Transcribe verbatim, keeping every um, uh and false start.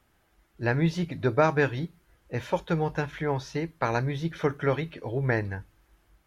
La musique de Barberi est fortement influencée par la musique folklorique roumaine.